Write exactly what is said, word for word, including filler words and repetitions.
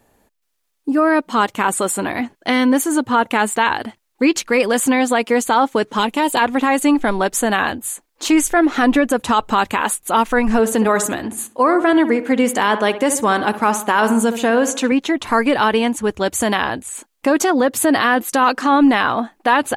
You're a podcast listener, and this is a podcast ad. Reach great listeners like yourself with podcast advertising from Libsyn Ads. Choose from hundreds of top podcasts offering host endorsements, or run a reproduced ad like this one across thousands of shows to reach your target audience with Libsyn Ads. Go to libsyn ads dot com now. That's